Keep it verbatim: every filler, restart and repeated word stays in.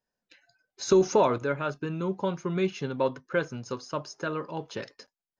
So far there has been no confirmation about the presence of substellar object.